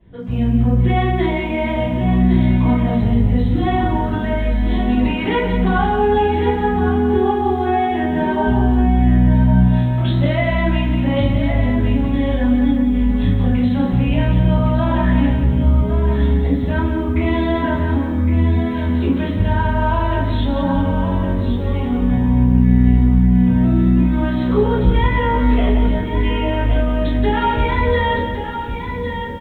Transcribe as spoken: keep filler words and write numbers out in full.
Tu tiempo te negué, cuántas veces me burlé, vivir estable a tu vuelta. Por ser mi fe, vine la mente, porque eso hacía toda la gente, pensando que la razón siempre estaba al sol. No escuché lo que decía, todo está bien.